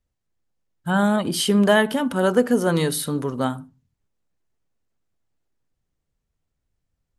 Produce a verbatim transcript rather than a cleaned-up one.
Ha, işim derken para da kazanıyorsun buradan.